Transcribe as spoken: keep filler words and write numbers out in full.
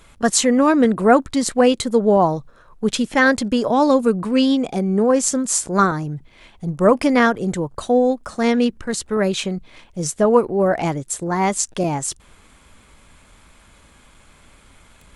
But Sir Norman groped his way to the wall, which he found to be all over green and noisome slime, and broken out into a cold, clammy perspiration as though it were at its last gasp.